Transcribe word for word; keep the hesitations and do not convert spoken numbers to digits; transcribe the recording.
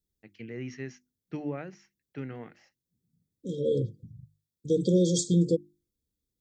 ¿A quién le dices tú vas, tú no vas? Eh, dentro de esos cinco